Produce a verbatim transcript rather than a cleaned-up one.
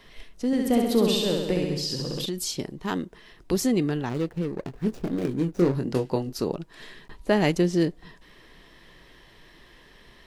就是在做设备的时候之前，他们不是你们来就可以玩，他前面已经做很多工作了。再来就是